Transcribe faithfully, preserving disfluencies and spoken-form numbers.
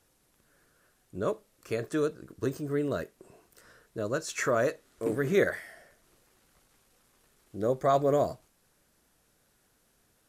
Nope, can't do it. Blinking green light. Now let's try it over here. No problem at all.